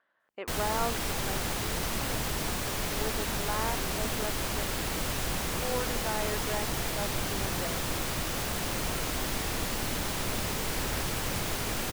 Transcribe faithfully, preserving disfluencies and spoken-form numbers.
It roused the flame with its last measure of strength. Poor desire dragged itself to the window.